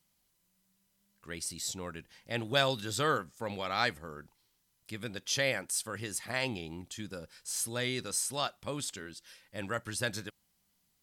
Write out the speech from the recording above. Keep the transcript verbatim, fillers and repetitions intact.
Gracie snorted. "And well-deserved from what I've heard. Given the chance for his hanging to the Slay the Slut posters and Representative